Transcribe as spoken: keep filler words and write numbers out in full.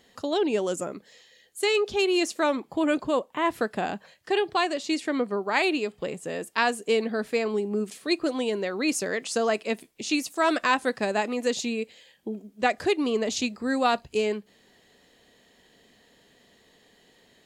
colonialism. Saying Katie is from quote-unquote Africa could imply that she's from a variety of places, as in her family moved frequently in their research. So, like, if she's from Africa, that means that she... That could mean that she grew up in...